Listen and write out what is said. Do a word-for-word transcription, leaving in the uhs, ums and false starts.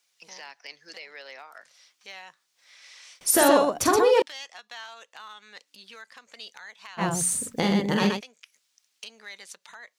exactly, and who they really are. Yeah. So, so tell, tell me a bit about um, your company, Art House, and, and I think Ingrid is a part